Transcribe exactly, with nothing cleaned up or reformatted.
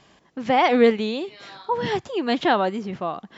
vet really oh wait I think you mention about this before